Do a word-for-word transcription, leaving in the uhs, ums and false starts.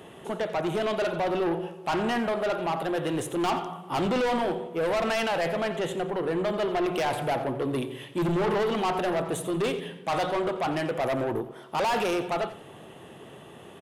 అంటే పదిహేను వందలకు బదులు పన్నెండు వందలకు మాత్రమే దీన్ని ఇస్తున్నాం. అందులోనూ ఎవరినైనా రికమెండ్ చేసినప్పుడు రెండు వందలు మళ్ళీ క్యాష్ బ్యాక్ ఉంటుంది. ఇది మూడు రోజులు మాత్రమే వర్తిస్తుంది, పదకొండు పన్నెండు పదమూడు. అలాగే పద